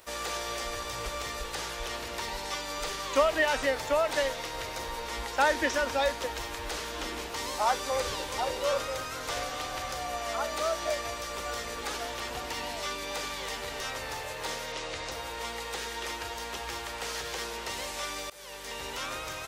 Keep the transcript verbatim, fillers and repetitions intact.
छोड़ दे यासिर, छोड़ दे। साइड पे सर, साइड पे। हाथ छोड़ दे, हाथ छोड़ दे, हाथ छोड़ दे।